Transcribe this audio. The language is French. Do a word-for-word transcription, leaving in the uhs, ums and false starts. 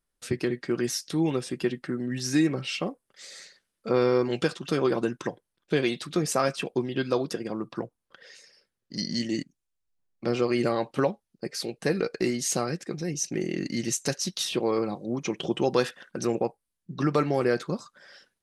fait quelques restos, on a fait quelques musées, machin. Euh, mon père, tout le temps, il regardait le plan. Mon père, il, tout le temps, il s'arrête sur- au milieu de la route, il regarde le plan. Il, il est, ben, genre, il a un plan avec son tel et il s'arrête comme ça, il se met, il est statique sur euh, la route, sur le trottoir, bref, à des endroits globalement aléatoires.